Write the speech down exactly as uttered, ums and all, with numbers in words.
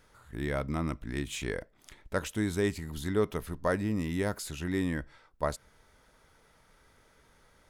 и одна на плече. Так что из-за этих взлетов и падений я, к сожалению, пос...